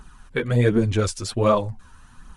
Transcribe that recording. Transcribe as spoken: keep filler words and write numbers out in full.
It may have been just as well.